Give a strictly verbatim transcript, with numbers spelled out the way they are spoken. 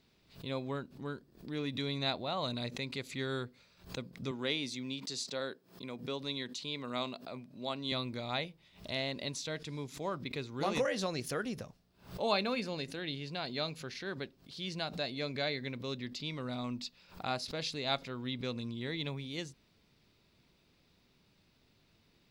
you know, weren't weren't really doing that well. And I think if you're the the Rays, you need to start, you know, building your team around uh, one young guy and, and start to move forward because really Longoria's only thirty though. Oh, I know he's only thirty. He's not young for sure, but he's not that young guy you're going to build your team around, uh, especially after a rebuilding year. You know, he is